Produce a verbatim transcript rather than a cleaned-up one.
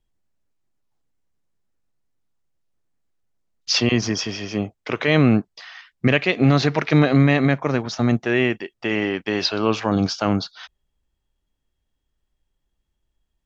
Sí, sí, sí, sí, sí. Creo que, mm, mira que, no sé por qué me, me, me acordé justamente de, de, de, de eso de los Rolling Stones.